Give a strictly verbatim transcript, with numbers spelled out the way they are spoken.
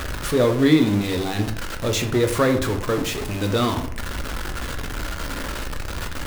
If we are really near land, I should be afraid to approach it in the dark.